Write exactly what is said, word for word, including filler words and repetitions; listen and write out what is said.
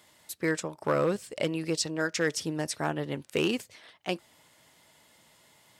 spiritual growth, and you get to nurture a team that's grounded in faith and